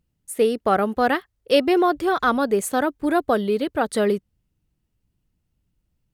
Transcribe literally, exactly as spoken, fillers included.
ସେଇ ପରମ୍ପରା ଏବେ ମଧ୍ୟ ଆମ ଦେଶର ପୁରପଲ୍ଲୀରେ ପ୍ରଚଳି